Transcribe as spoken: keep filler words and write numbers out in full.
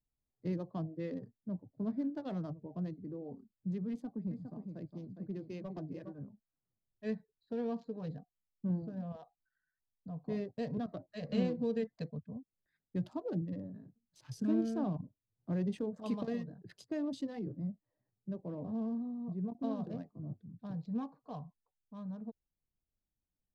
映画館で、なんかこの辺だからなのかわかんないんだけど、ジブリ作品さ、最近時々映画館でやるのよ。え、それはすごいじゃん。うん、それは、なんか、え、えなんかえ、英語でってこと、うん、いや、多分ね、さすがにさ、あれでしょ、吹き替え、吹き替えはしないよね。だから、字幕なんじゃないかなと思って。あ、字幕か。あ、なるほど。